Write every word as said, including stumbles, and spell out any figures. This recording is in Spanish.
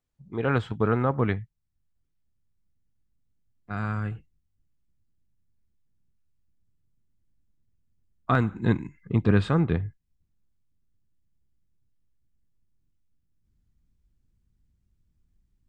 Mira, lo superó el Napoli. Ay. Ah, en- en- interesante.